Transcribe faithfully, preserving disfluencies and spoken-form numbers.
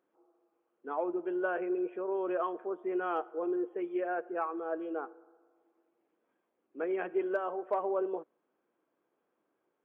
نعوذ بالله من شرور أنفسنا ومن سيئات أعمالنا. من يهد الله فهو المهتد